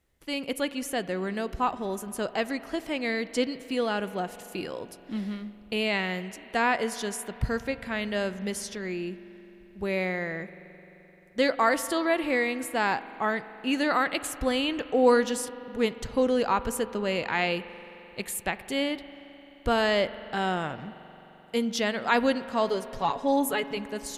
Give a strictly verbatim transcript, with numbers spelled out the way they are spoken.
thing. It's like you said, there were no plot holes, and so every cliffhanger didn't feel out of left field. Mm-hmm. And that is just the perfect kind of mystery where there are still red herrings that aren't either aren't explained or just went totally opposite the way I expected. But um, in general, I wouldn't call those plot holes. I think that's